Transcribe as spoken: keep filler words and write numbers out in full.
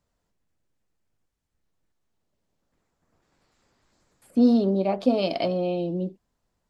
Sí, mira que eh, mi